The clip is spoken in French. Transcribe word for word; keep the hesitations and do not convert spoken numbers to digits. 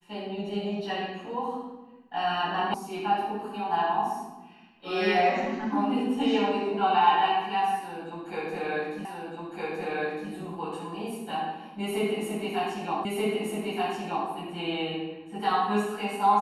fait New Delhi-Jaipur. Euh, maman s'y est pas trop pris en avance. Et euh, Ouais. on était, on était dans la, la classe euh, donc, euh, que- qui, euh, donc, euh, que- qui s'ouvre aux touristes. Mais c'était, c'était fatigant. Mais c'était, c'était fatigant. C'était, c'était un peu stressant.